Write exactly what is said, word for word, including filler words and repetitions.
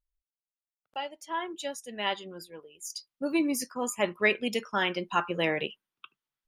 By the time "Just Imagine" was released, movie musicals had greatly declined in popularity.